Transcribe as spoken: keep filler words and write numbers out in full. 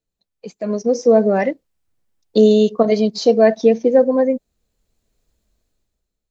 Estamos no sul agora. E quando a gente chegou aqui, eu fiz algumas